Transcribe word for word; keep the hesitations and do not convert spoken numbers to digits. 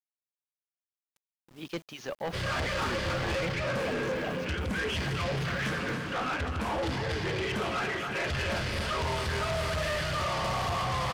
Wegen dieser oft